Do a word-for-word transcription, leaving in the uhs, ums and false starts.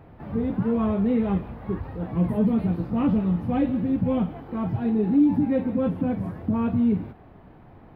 Februar, nee, auf Aufmerksam, das war schon am zweiten Februar, gab es eine riesige Geburtstagsparty